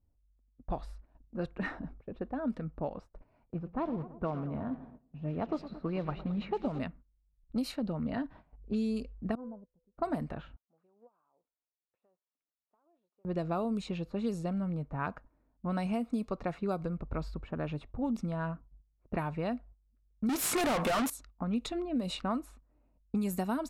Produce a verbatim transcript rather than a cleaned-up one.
post. Przeczytałam ten post i dotarło do mnie, że ja to stosuję właśnie nieświadomie. Nieświadomie i dałam nawet taki komentarz. Mówię, wow, przez całe życie wydawało mi się, że coś jest ze mną nie tak, bo najchętniej potrafiłabym po prostu przeleżeć pół dnia w trawie, nic nie robiąc, o niczym nie myśląc i nie zdawałam